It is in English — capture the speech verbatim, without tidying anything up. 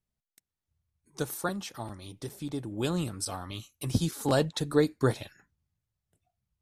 The French army defeated William's army and he fled to Great Britain.